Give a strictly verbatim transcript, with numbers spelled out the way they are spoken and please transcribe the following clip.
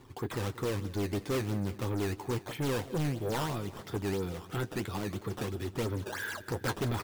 Le quatuor de Beethoven par le quatuor hongrois. Écouterez de leur intégrale des quatuors de Beethoven pour Pathé Martin.